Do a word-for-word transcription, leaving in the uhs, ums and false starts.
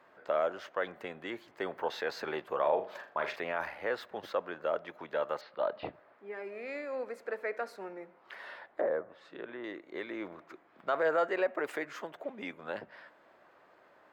para entender que tem um processo eleitoral, mas tem a responsabilidade de cuidar da cidade. E aí o vice-prefeito assume? É, se ele, ele, na verdade ele é prefeito junto comigo, né?